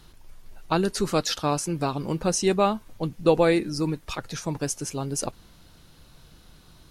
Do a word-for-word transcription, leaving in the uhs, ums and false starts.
Alle Zufahrtsstraßen waren unpassierbar und Doboj somit praktisch vom Rest des Landes ab.